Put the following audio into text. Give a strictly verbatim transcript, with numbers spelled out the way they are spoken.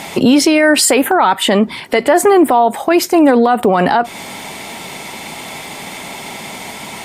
easier, safer option that doesn't involve hoisting their loved one up